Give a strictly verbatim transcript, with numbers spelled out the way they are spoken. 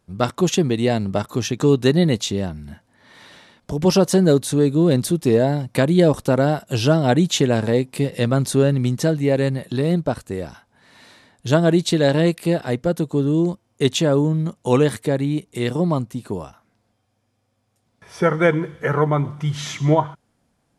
Barkosen berian, Barkoseko denen etxean. Proposatzen dautzuegu entzutea, karia hortara Jean Aritxelarrek eman zuen mintzaldiaren lehen partea. Jean Aritxelarrek aipatuko du etxaun olerkari erromantikoa. Zer den erromantismoa?